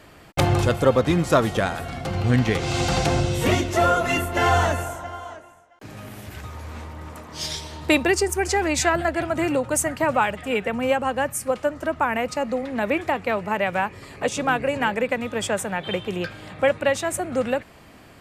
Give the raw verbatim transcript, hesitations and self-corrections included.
छत्रपतींचा विचार म्हणजे पिंपरी चिंचवडच्या विशाल नगरमध्ये लोकसंख्या वाढतीये, त्यामुळे या भागात स्वतंत्र पाण्याच्या दोन नवीन टाक्या उभाराव्या अशी मागणी नागरिकांनी प्रशासनाकडे केली आहे, पण प्रशासन दुर्लक्ष